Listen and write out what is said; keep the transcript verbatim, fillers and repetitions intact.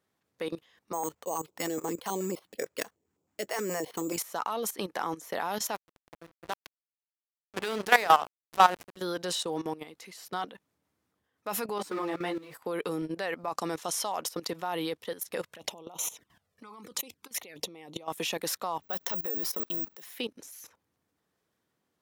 mat och allt det nu man kan missbruka. Ett ämne som vissa alls inte anser är särskilt. Då undrar jag, varför lider så många i tystnad? Varför går så många människor under bakom en fasad som till varje pris ska upprätthållas? Någon på Twitter skrev till mig att jag försöker skapa ett tabu som inte finns.